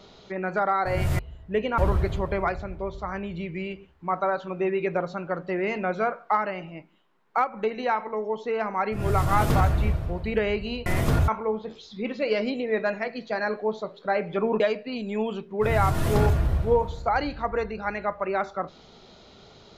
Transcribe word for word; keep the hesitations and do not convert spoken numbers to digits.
पे नजर आ रहे हैं। लेकिन और उनके छोटे भाई संतोष साहनी जी भी माता वैष्णो देवी के दर्शन करते हुए नजर आ रहे हैं। अब डेली आप लोगों से हमारी मुलाकात बातचीत होती रहेगी। आप लोगों से फिर से यही निवेदन है कि चैनल को सब्सक्राइब जरूर। We I P news today आपको वो सारी खबरें दिखाने का प्रयास कर